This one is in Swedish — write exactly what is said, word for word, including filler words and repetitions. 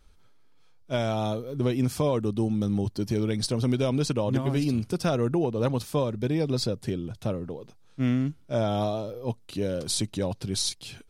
Det var inför då domen mot Theodor Engström som ju dömdes idag. Det ja, blev inte terrordåd, däremot förberedelse till terrordåd. Mm. Uh, och uh, psykiatrisk